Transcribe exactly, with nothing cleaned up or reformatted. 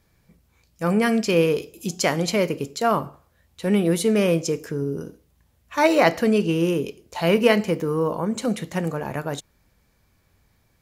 영양제 잊지 않으셔야 되겠죠? 저는 요즘에 이제 그 하이아토닉이 다육이한테도 엄청 좋다는 걸 알아가지고